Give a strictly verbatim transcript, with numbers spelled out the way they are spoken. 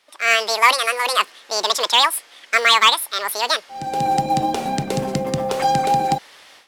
on the loading and unloading of the Dimension Materials. I'm Mario Vargas, and we'll see you again.